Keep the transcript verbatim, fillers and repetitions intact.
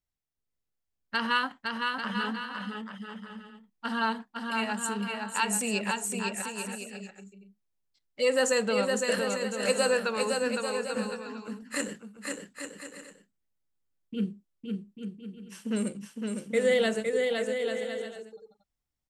Ajá, ajá, ajá, ajá, ajá, ajá, eh, así, así, así, así, así. Ese acento me gusta, ese acento me gusta, ese acento me gusta. Ese es el acento, ese es el acento, ese es el acento.